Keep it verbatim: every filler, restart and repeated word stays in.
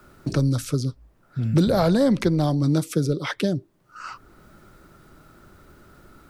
تنفذها. بالإعلام كنا عم ننفذ الأحكام.